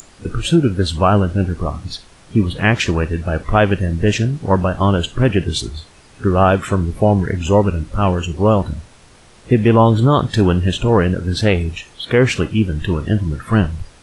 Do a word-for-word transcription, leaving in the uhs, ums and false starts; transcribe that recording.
the pursuit of this violent enterprise, he was actuated by private ambition or by honest prejudices, derived from the former exorbitant powers of royalty. It belongs not to an historian of his age, scarcely even to an intimate friend,